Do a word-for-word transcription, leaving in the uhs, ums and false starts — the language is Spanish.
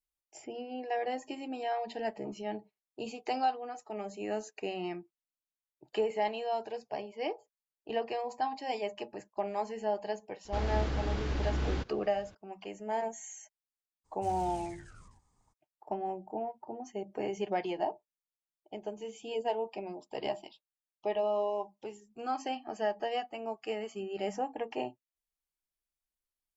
Sí, la verdad es que sí me llama mucho la atención. Y sí tengo algunos conocidos que, que se han ido a otros países. Y lo que me gusta mucho de allá es que pues conoces a otras personas, conoces otras culturas, como que es más como, como, como, ¿cómo se puede decir? Variedad. Entonces sí es algo que me gustaría hacer. Pero pues no sé, o sea, todavía tengo que decidir eso. Creo que